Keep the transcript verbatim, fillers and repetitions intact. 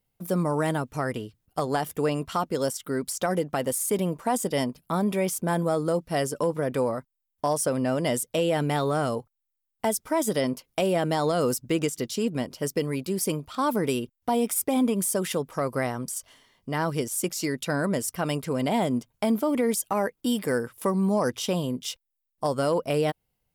The Morena Party, a left-wing populist group started by the sitting president, Andrés Manuel López Obrador, also known as A M L O. As president, A M L O's biggest achievement has been reducing poverty by expanding social programs. Now his six-year term is coming to an end, and voters are eager for more change. Although A M